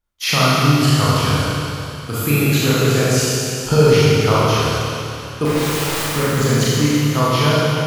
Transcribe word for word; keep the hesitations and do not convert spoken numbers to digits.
Chinese culture. The phoenix represents Persian culture. The represents Greek culture.